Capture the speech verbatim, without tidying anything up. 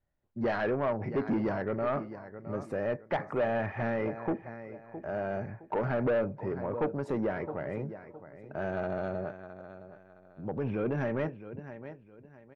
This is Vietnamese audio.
dài đúng không, thì cái chiều dài của nó mình sẽ cắt ra hai khúc à, của hai bên, thì mỗi khúc nó sẽ dài khoảng à, một mét rưỡi đến hai mét.